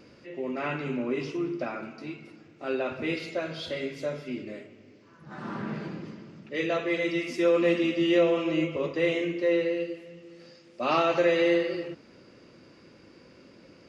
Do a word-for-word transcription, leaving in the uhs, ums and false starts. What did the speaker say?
con animo esultanti alla festa senza fine. Amen. E la benedizione di Dio Onnipotente, Padre,